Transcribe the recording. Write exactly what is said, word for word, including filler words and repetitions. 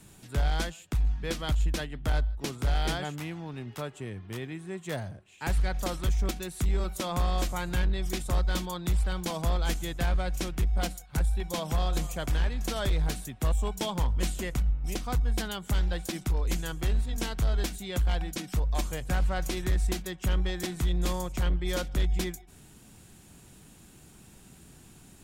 گذشت ببخشید اگه بد گذشت و میمونیم تا که بریزه جشن. اسکر تازه شده سی و چهار پنن نویس آدم ها نیستن با حال. اگه دعوت شدی پس هستی با حال. امشب نرید جایی هستی تا صبح با هم. مثل میخواد بزنم فندک دیپو اینم بنزین نداره چیه خریدی تو آخه. سفردی رسیده چند بریزی نو چند بیاد بگیر